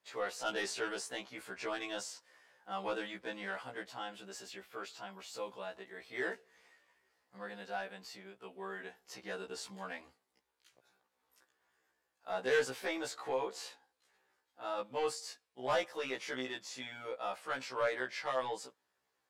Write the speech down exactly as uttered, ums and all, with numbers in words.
to our Sunday service. Thank you for joining us. Uh, whether you've been here a hundred times or this is your first time, we're so glad that you're here. And we're going to dive into the Word together this morning. Uh, there's a famous quote, uh, most likely attributed to uh, French writer Charles